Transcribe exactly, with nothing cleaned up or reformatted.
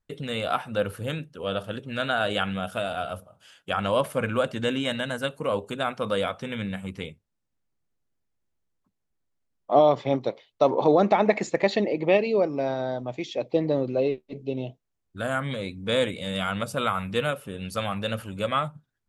خلتني احضر فهمت، ولا خلتني ان انا يعني ما خ... يعني اوفر الوقت ده ليا ان انا اذاكره او كده؟ انت ضيعتني من ناحيتين. اه فهمتك. طب هو انت عندك استكاشن اجباري ولا مفيش اتندن ولا ايه الدنيا؟ لا يا عم اجباري، يعني مثلا عندنا في النظام عندنا في الجامعه